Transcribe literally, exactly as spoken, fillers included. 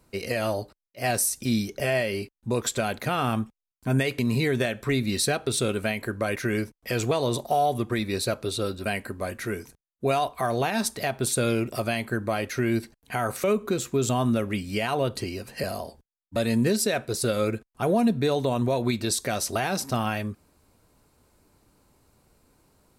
L S E A books dot com, and they can hear that previous episode of Anchored by Truth, as well as all the previous episodes of Anchored by Truth. Well, our last episode of Anchored by Truth, our focus was on the reality of hell. But in this episode, I want to build on what we discussed last time